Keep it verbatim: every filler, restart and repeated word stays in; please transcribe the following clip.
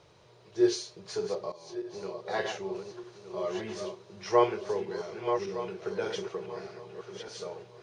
this to the uh, you know actual uh, reason drumming program, you know, the production program. So